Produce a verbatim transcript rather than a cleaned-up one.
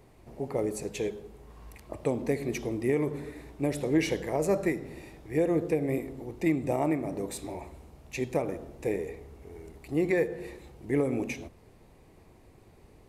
Kukavica će o tom tehničkom dijelu nešto više kazati. Vjerujte mi, u tim danima dok smo čitali te knjige, bilo je mučno.